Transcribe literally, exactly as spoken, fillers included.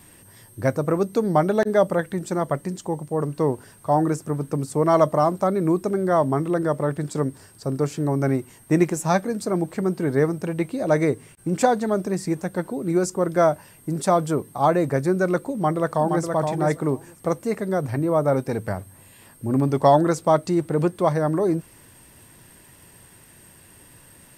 గత ప్రభుత్వం మండలంగా ప్రకటించినా పట్టించుకోకపోవడంతో కాంగ్రెస్ ప్రభుత్వం సోనాల ప్రాంతాన్ని నూతనంగా మండలంగా ప్రకటించడం సంతోషంగా ఉందని, దీనికి సహకరించిన ముఖ్యమంత్రి రేవంత్ రెడ్డికి, అలాగే ఇన్ఛార్జి మంత్రి సీతక్కకు, నియోజకవర్గ ఇన్ఛార్జు ఆడే గజేందర్లకు మండల కాంగ్రెస్ పార్టీ నాయకులు ప్రత్యేకంగా ధన్యవాదాలు తెలిపారు. మున్ముందు కాంగ్రెస్ పార్టీ ప్రభుత్వ హయాంలో